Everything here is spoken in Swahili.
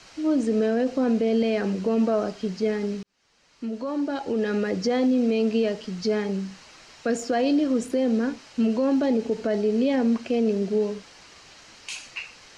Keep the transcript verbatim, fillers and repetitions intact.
Zimewekwa mbele ya mgomba wa kijani. Mgomba una majani mengi ya kijani. Waswahili husema mgomba ni kupalilia mke ni nguo.